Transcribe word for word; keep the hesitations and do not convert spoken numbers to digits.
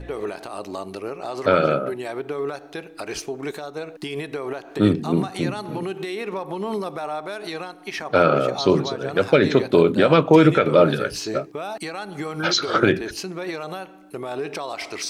devleti adlandırır. Azerbaycan ee. dünyevi devlettir, respublikadır, dini devlet değil. Hı, Ama hı, İran hı. bunu değil ve bununla beraber İran iş yapar. Azerbaycan'ın ya falan çok doğru. Ya ama koyruk var ya. Ve İran yönlü devlet etsin ve İran'a deməli calaştırsın.